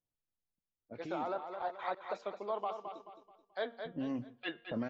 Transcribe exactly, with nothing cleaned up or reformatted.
كاس اكيد. العالم ح- هتحصل كل اربع سنين. حلو. امم. حلو. تمام.